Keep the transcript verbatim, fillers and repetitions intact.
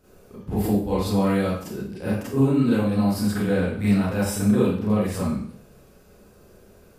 på fotboll så var det ju att ett under om vi någonsin skulle vinna ett S M-guld. Det var liksom